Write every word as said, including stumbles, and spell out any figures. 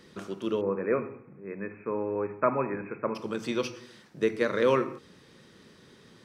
el futuro de León. En eso estamos y en eso estamos convencidos de que Reol